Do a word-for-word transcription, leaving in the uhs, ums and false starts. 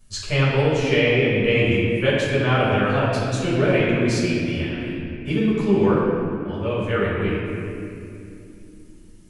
Campbell, Shea, and Davy fetched them out of their huts and stood ready to receive the enemy. Even McClure, although very weak,